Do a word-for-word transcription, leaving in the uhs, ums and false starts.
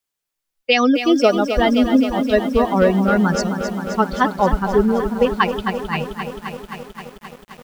তেওঁলোকে জনপ্ৰাণীভূমি অটব্য অৰণ্যৰ মাজত হঠাৎ অভাৱনীয়ভাৱে সাক্ষাৎ পায়।